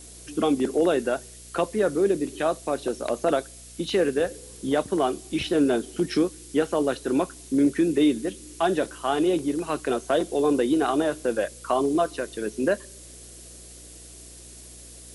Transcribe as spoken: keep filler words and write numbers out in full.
oluşturan bir olayda kapıya böyle bir kağıt parçası asarak içeride yapılan, işlenilen suçu yasallaştırmak mümkün değildir. Ancak haneye girme hakkına sahip olan da yine anayasa ve kanunlar çerçevesinde